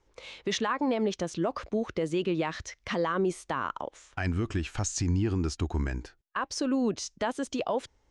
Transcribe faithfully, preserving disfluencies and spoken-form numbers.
Wir schlagen nämlich das Logbuch der Segelyacht Calami Star auf. Ein wirklich faszinierendes Dokument. Absolut. Das ist die Auf